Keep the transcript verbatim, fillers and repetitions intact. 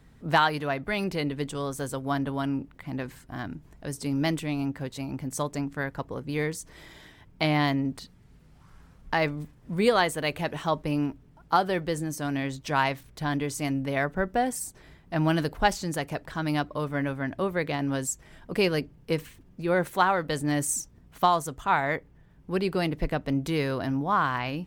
value do I bring to individuals as a one-to-one kind of, um, I was doing mentoring and coaching and consulting for a couple of years. And I realized that I kept helping other business owners drive to understand their purpose. And one of the questions that kept coming up over and over and over again was, okay, like if your flower business falls apart, what are you going to pick up and do and why?